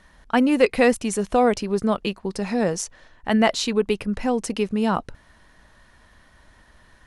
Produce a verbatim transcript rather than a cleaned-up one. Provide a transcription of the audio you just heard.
I knew that Kirsty's authority was not equal to hers, and that she would be compelled to give me up.